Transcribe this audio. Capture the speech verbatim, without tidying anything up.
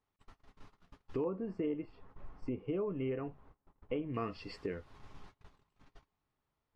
Todos eles se reuniram em Manchester.